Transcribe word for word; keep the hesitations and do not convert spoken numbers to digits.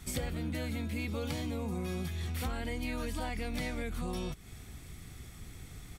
Seven billion people in the world, finding you is like a miracle.